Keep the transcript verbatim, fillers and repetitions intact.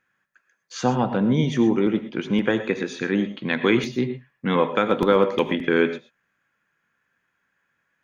Saada nii suur üritus nii väikesesse riiki nagu Eesti nõuab väga tugevat lobitööd.